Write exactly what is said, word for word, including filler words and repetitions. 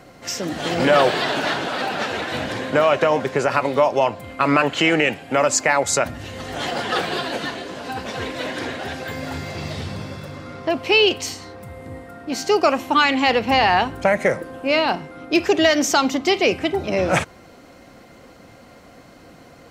No. No, I don't, because I haven't got one. I'm Mancunian, not a Scouser. So, Pete, you've still got a fine head of hair. Thank you. Yeah. You could lend some to Diddy, couldn't you?